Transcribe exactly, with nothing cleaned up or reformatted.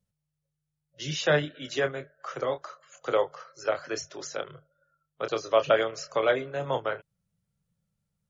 Dzisiaj idziemy krok w krok za Chrystusem, rozważając kolejne momenty